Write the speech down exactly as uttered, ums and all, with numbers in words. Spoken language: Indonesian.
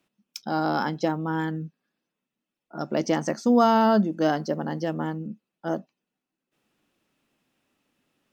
uh, ancaman uh, pelecehan seksual, juga ancaman-ancaman uh,